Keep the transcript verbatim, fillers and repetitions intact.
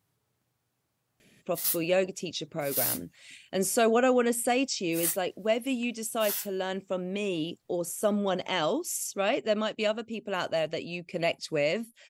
Profitable Yoga Teacher program. And so what I want to say to you is, like, whether you decide to learn from me or someone else, right? There might be other people out there that you connect with